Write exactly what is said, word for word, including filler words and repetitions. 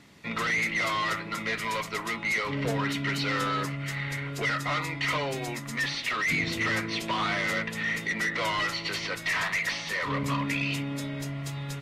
Graveyard in the middle of the Rubio Forest Preserve, where untold mysteries transpired in regards to satanic ceremony.